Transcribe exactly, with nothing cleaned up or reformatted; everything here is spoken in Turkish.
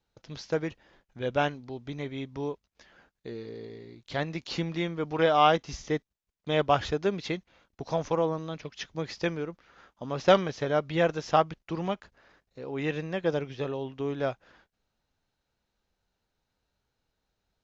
hayatım stabil ve ben bu bir nevi bu eee, kendi kimliğim ve buraya ait hissetmeye başladığım için bu konfor alanından çok çıkmak istemiyorum. Ama sen mesela bir yerde sabit durmak e, o yerin ne kadar güzel olduğuyla